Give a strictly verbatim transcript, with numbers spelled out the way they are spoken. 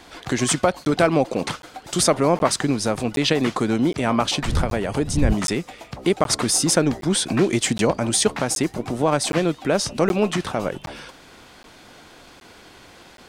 que je ne suis pas totalement contre. Tout simplement parce que nous avons déjà une économie et un marché du travail à redynamiser et parce que si ça nous pousse, nous étudiants, à nous surpasser pour pouvoir assurer notre place dans le monde du travail.